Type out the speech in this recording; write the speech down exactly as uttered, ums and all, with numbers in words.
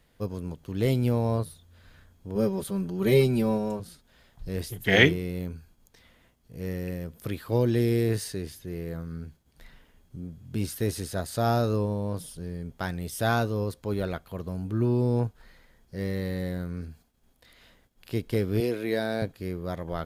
huevos motuleños, huevos hondureños, este, okay. eh, frijoles, este, um, bisteces asados, eh, empanizados, pollo a la cordon bleu, eh, que que birria, que barbacoa.